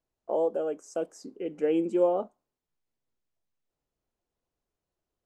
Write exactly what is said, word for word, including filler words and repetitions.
Oh, that like sucks. It drains you all.